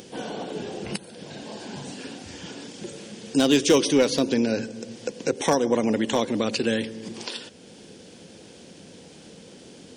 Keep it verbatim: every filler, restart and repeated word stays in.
Now, these jokes do have something, uh, partly what I'm going to be talking about today.